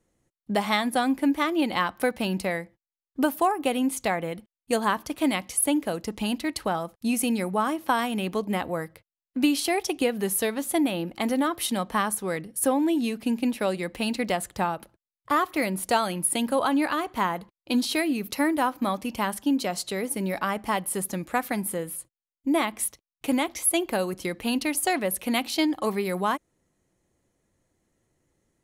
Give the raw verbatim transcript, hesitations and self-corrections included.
the hands-on companion app for Painter. Before getting started, you'll have to connect Cinco to Painter twelve using your Wi-Fi enabled network. Be sure to give the service a name and an optional password so only you can control your Painter desktop. After installing Cinco on your iPad, ensure you've turned off multitasking gestures in your iPad system preferences. Next, connect Cinco with your Painter service connection over your Wi-Fi.